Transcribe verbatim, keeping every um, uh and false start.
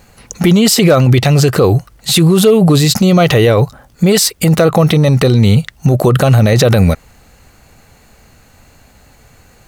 बिनि सिगां बिथांजोखौ जिगुजौ गुजिस्नि मायथाइयाव मिस इन्टारकन्टिनेन्टेलनि मुकुट गानहोनाय जादोंमोन।